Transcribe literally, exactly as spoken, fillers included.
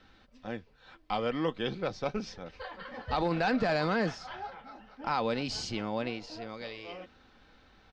Ay, a ver lo que es la salsa. Abundante, además. Ah, buenísimo, buenísimo, qué lindo.